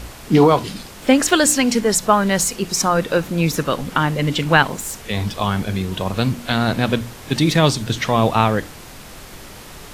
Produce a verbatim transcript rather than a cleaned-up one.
You're welcome. Thanks for listening to this bonus episode of Newsable. I'm Imogen Wells. And I'm Emil Donovan. Uh, now, the, the details of this trial are